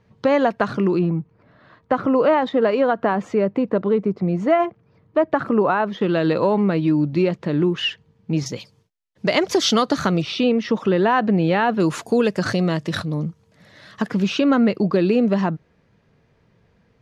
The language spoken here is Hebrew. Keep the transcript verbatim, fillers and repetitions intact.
פה לתחלואים. תחלואיה של העיר התעשייתית הבריטית מזה, ותחלואיו של הלאום היהודי התלוש מזה. באמצע שנות החמישים שוכללה הבנייה והופקו לקחים מהתכנון. הכבישים המעוגלים וה...